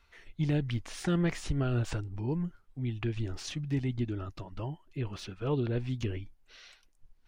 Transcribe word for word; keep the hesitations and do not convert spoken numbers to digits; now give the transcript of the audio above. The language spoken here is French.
Il habite Saint-Maximin-la-Sainte-Baume où il devient subdélégué de l'intendant et receveur de la viguerie.